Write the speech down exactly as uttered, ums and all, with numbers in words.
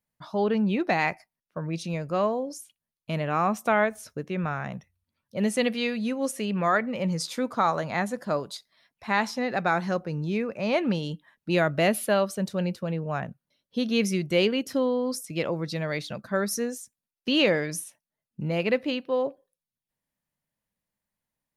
holding you back from reaching your goals, and it all starts with your mind. In this interview, you will see Martin in his true calling as a coach, passionate about helping you and me be our best selves in twenty twenty-one. He gives you daily tools to get over generational curses, fears, negative people,